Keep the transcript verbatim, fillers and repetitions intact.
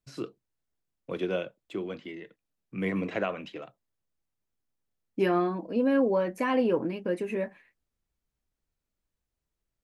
四，我觉得就问题没什么太大问题了。行，因为我家里有那个就是